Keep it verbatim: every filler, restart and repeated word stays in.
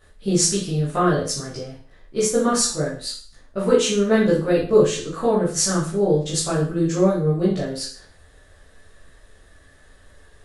He is speaking of violets, my dear. It's the musk rose, of which you remember the great bush at the corner of the south wall, just by the blue drawing-room windows.